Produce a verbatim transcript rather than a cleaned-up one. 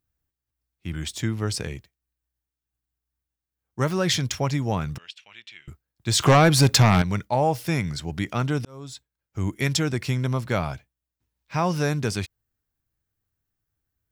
Hebrews two, verse eight. Revelation twenty-one, verse twenty-two, describes a time when all things will be under those who enter the kingdom of God. How then does a